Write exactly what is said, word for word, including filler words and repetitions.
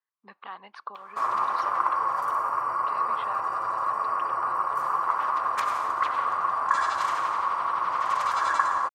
The planet's core is made of solid gold. Clearly, Shad is attempting to recover from